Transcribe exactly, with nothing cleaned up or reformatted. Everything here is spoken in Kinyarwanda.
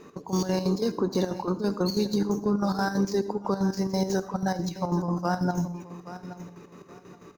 ku murenge kugera ku rwego rw'igihugu no hanze kuko nzi neza ko nta gihombo mvanamo